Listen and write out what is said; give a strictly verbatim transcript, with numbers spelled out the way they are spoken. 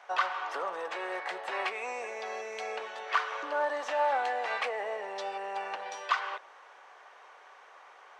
तुम्हें देखते ही मर जाएंगे।